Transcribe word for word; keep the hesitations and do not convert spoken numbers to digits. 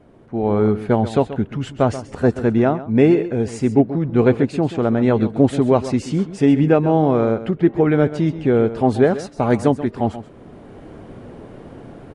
pour euh, faire en sorte que tout se passe très très bien, mais euh, c'est beaucoup de réflexion sur la manière de concevoir ces sites. C'est évidemment euh, toutes les problématiques euh, transverses, par exemple les trans